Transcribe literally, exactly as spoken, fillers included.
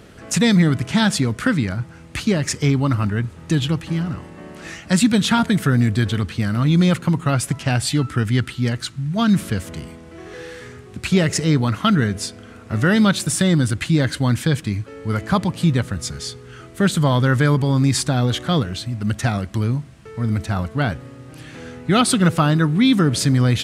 Today I'm here with the Casio Privia P X A one hundred digital piano. As you've been shopping for a new digital piano, you may have come across the Casio Privia P X one fifty. The P X A one hundreds are very much the same as a P X one fifty with a couple key differences. First of all, they're available in these stylish colors, the metallic blue or the metallic red. You're also going to find a reverb simulation